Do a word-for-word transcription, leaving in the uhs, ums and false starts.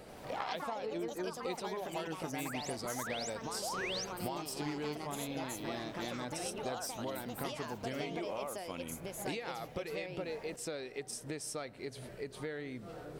I thought it was, it was, it's a little harder for me because I'm a guy that wants to be really funny, and, and that's that's what I'm comfortable doing. You are funny. Yeah, but it, but it, it's a it's this like it's it's very